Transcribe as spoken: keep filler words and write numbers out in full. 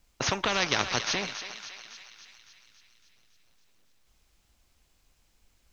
손가락이 아팠지?